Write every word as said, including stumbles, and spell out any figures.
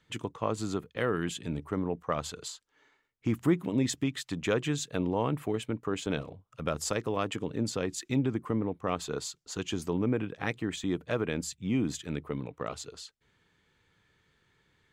causes of errors in the criminal process. He frequently speaks to judges and law enforcement personnel about psychological insights into the criminal process, such as the limited accuracy of evidence used in the criminal process.